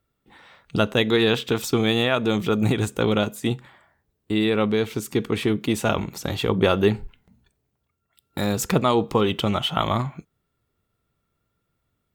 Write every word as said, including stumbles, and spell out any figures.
Dlatego jeszcze w sumie nie jadłem w żadnej restauracji i robię wszystkie posiłki sam, w sensie obiady. Z kanału Policzona Szama.